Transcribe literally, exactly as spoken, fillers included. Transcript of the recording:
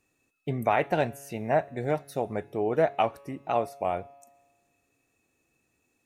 Im weiteren Sinne gehört zur Methode auch die Auswahl.